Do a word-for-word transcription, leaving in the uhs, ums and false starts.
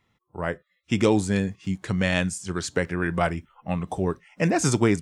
right? He goes in, he commands the respect of everybody on the court. And that's his way